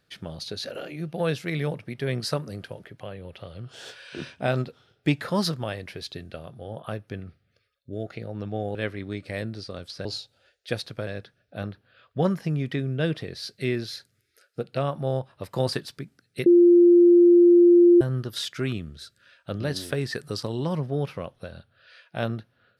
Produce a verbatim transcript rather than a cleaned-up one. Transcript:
master said, oh, you boys really ought to be doing something to occupy your time. And because of my interest in Dartmoor, I'd been walking on the moor every weekend, as I've said, just about. And one thing you do notice is that Dartmoor, of course, it's it's a land of streams. And let's mm. face it, there's a lot of water up there. And